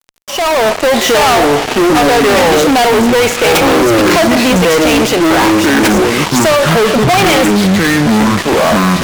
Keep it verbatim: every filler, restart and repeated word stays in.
shell or a filled shell of a transition metal is very stable because of these exchange interactions. So the point is,